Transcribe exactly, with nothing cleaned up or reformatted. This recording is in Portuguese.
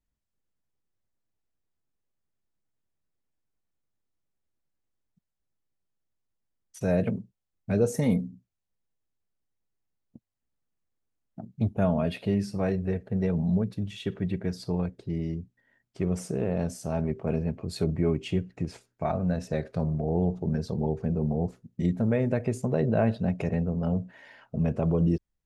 Sério. Mas assim, então, acho que isso vai depender muito de tipo de pessoa que, que você é, sabe? Por exemplo, o seu biotipo que fala, né? Se é ectomorfo, mesomorfo, endomorfo. E também da questão da idade, né? Querendo ou não, o metabolismo.